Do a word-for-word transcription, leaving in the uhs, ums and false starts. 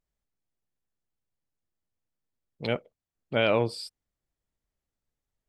Ja. Naja, aus,